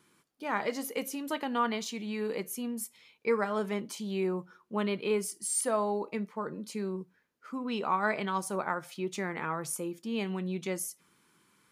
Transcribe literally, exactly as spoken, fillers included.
Yeah, it just, it seems like a non-issue to you. It seems irrelevant to you when it is so important to who we are and also our future and our safety. And when you just